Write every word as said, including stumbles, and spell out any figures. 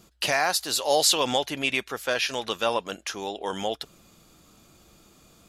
Cast is also a multimedia professional development tool or multi